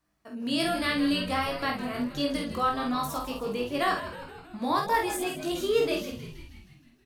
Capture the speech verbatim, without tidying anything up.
मेरो नानीले गायनमा ध्यान केन्द्रित गर्न नसकेको देखेर म त रिसले केही देखिनँ।